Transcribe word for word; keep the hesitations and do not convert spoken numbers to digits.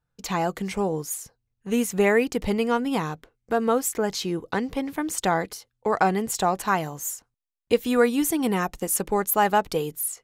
Tile controls. These vary depending on the app, but most let you unpin from start or uninstall tiles. If you are using an app that supports live updates,